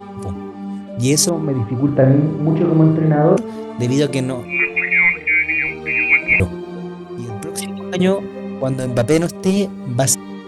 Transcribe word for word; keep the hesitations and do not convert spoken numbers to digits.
Y eso me dificulta a mí mucho como entrenador, debido a que no. Y el próximo año, cuando Mbappé no esté, va a ser